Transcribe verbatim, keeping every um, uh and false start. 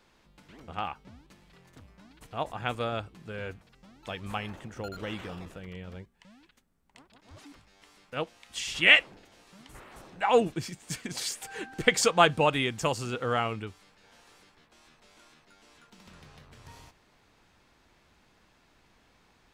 Aha. Oh, I have uh, the, like, mind control ray gun thingy, I think. Oh, shit! No! It just picks up my body and tosses it around him.